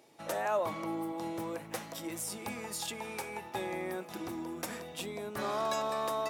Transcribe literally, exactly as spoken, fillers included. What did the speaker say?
É o amor que existe dentro de nós.